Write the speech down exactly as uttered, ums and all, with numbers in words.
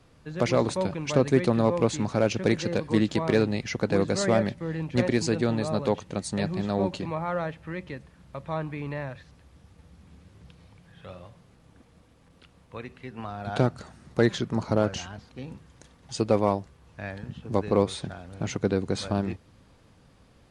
Пожалуйста, что ответил на вопрос Махараджа Парикшита великий преданный Шукадева Госвами, непревзойденный знаток трансцендентной науки? Итак, Парикшит Махарадж задавал вопросы о Шукадева Госвами.